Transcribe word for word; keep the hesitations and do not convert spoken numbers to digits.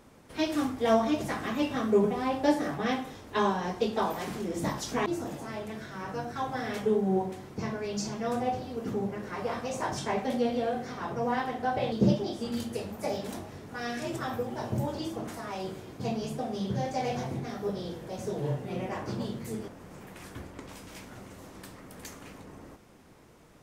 ให้ความเราให้สามารถให้ความรู้ได้ก็สามารถติดต่อมาหรือ subscribe ที่สนใจนะคะก็เข้ามาดู Tamarin Channel ได้ที่ YouTube นะคะอยากให้ subscribe กันเยอะๆค่ะเพราะว่ามันก็เป็นเทคนิคดีๆเจ๋งๆมาให้ความรู้กับผู้ที่สนใจเทนนิสตรงนี้เพื่อจะได้พัฒนาตัวเองไปสู่ในระดับที่ดีขึ้น